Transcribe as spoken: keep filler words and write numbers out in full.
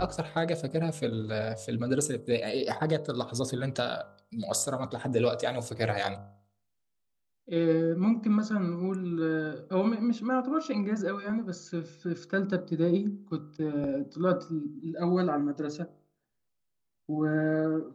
اكتر حاجه فاكرها في ال- في المدرسه الابتدائيه، ايه حاجه اللحظات اللي انت مؤثره معاك لحد دلوقتي يعني وفاكرها يعني؟ آه، ممكن مثلا نقول آه، هو م- مش ما يعتبرش انجاز قوي يعني، بس في في ثالثه ابتدائي كنت آه، طلعت الاول على المدرسه. و